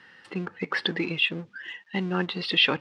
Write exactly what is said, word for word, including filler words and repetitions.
Think fix to the issue and not just a short